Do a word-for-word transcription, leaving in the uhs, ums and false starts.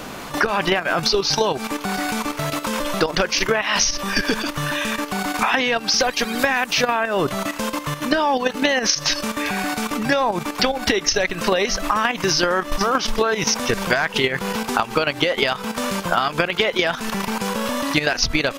God damn it, I'm so slow. Don't touch the grass. I am such a mad child. No, it missed. No, don't take second place. I deserve first place. Get back here. I'm gonna get ya. I'm gonna get ya. Give me that speed up.